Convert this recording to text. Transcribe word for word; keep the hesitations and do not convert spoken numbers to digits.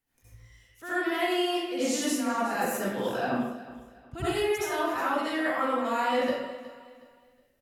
For many, it's just not that simple, though. Putting yourself out there on a live